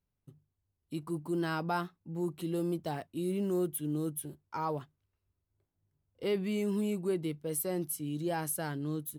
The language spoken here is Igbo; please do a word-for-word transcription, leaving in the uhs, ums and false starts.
ikuku na-agba bụ kilomita iri na otu n'otu awa, ebe ihu igwe dị pasentị iri asaa na otu